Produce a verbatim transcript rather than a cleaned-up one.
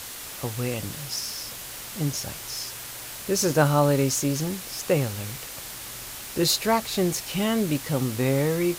awareness, insights. This is the holiday season. Stay alert. Distractions can become very